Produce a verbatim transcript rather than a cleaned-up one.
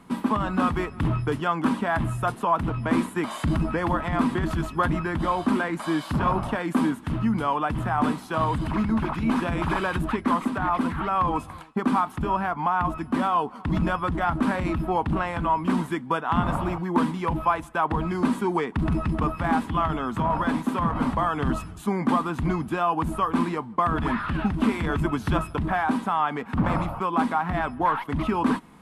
Fun of it, the younger cats, I taught the basics. They were ambitious, ready to go places, showcases, you know, like talent shows. We knew the D Js, they let us kick our styles and flows. Hip-hop still have miles to go. We never got paid for playing on music, but honestly, we were neophytes that were new to it. But fast learners, already serving burners. Soon brothers knew Dell was certainly a burden. Who cares? It was just a pastime. It made me feel like I had worth and killed the